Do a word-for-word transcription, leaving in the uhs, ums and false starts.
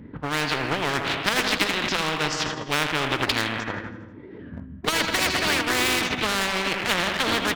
Whereas a war, how'd you get into all this wacko libertarian stuff? Well, it's basically raised by uh, a libertarian.